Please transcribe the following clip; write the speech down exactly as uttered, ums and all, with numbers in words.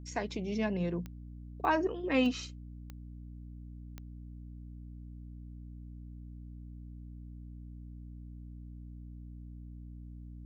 sete de janeiro. Quase um mês.